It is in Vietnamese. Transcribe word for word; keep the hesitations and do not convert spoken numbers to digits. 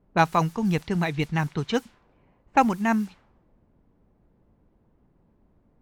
và Phòng Công nghiệp Thương mại Việt Nam tổ chức. Sau một năm